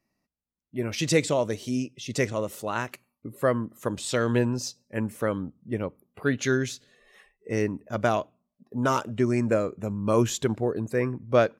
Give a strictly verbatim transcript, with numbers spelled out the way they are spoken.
you know, she takes all the heat. She takes all the flack from from sermons and from, you know, preachers and about not doing the the most important thing. But